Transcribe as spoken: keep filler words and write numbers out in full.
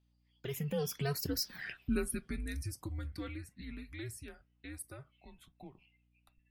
Presenta dos claustros, las dependencias conventuales y la iglesia, esta con su coro.